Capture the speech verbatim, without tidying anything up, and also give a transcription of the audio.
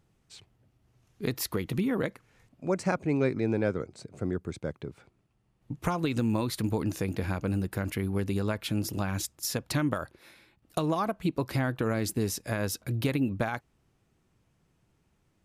It's great to be here, Rick. What's happening lately in the Netherlands, from your perspective? Probably the most important thing to happen in the country were the elections last September. A lot of people characterize this as getting back